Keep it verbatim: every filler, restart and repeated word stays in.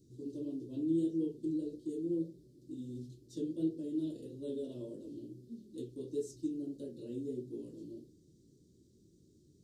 కొంతమంది వన్ ఇయర్లో పిల్లలకి ఏమో ఈ చెంపల పైన ఎర్రగా రావడము, లేకపోతే స్కిన్ అంతా డ్రై అయిపోవడము,